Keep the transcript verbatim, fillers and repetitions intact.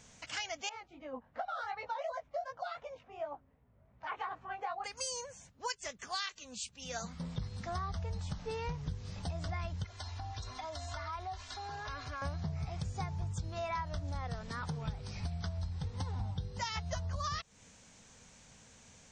The kind of dance you do. Come on, everybody, let's do the glockenspiel. I gotta find out what it means. What's a glockenspiel? Glockenspiel is like a xylophone, uh-huh. except it's made out of metal, not wood.